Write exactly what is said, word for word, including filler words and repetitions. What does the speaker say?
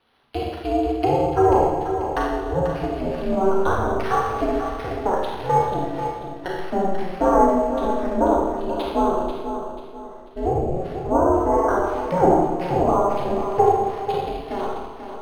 If you get cold and walk as if you are unaccustomed to such presence, and so decide to promote each one, this was the obstacle to our